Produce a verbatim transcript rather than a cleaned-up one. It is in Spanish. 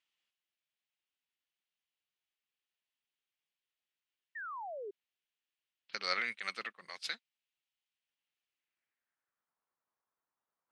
¿Saludar a alguien que no te reconoce?